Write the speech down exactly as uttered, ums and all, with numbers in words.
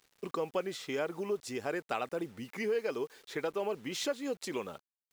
তোর কোম্পানির শেয়ারগুলো যে হারে তাড়াতাড়ি বিক্রি হয়ে গেল সেটা তো আমার বিশ্বাসই হচ্ছিল না।